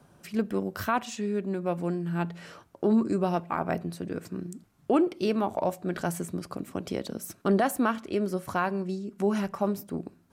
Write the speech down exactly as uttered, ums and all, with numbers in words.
viele bürokratische Hürden überwunden hat, um überhaupt arbeiten zu dürfen. Und eben auch oft mit Rassismus konfrontiert ist. Und das macht eben so Fragen wie, woher kommst du?